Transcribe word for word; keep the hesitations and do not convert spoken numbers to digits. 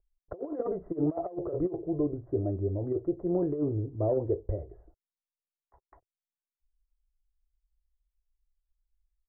Kawuono odiochieng' ma auka biro kudho odiochieng' mangima, omiyo kik imo lewni maonge pegs.